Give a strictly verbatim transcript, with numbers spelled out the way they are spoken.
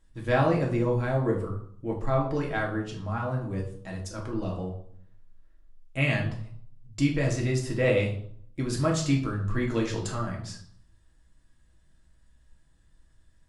The valley of the Ohio River will probably average a mile in width at its upper level, and, deep as it is today, it was much deeper in pre-glacial times.